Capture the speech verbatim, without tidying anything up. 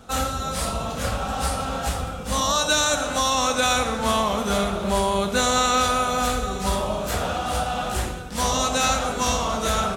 مادر مادر مادر مادر